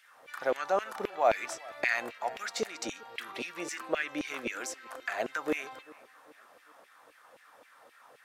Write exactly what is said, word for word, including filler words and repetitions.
Ramadan provides an opportunity to revisit my behaviors and the way